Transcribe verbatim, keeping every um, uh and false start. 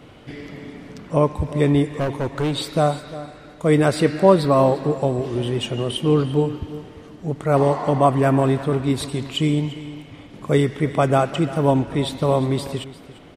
okupljeni oko Krista koji nas je pozvao u ovu uzvišenu službu, upravo obavljamo liturgijski čin koji pripada čitavom Kristovom mističnom